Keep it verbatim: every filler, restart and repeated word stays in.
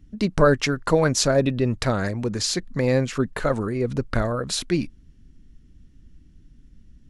departure coincided in time with the sick man's recovery of the power of speech.